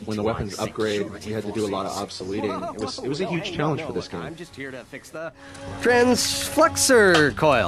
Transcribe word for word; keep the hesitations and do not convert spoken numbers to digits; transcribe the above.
when the weapons upgrade, we had to do a lot of obsoleting. It was it was a huge challenge for this game. I'm just here to fix the Transflexor coil.